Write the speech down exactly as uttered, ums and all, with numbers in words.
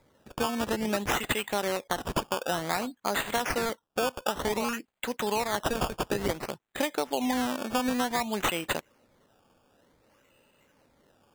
la un eveniment și cei care participă online, aș vrea să pot oferi tuturor aceeași experiență. Cred că vom, vom inova mulți aici.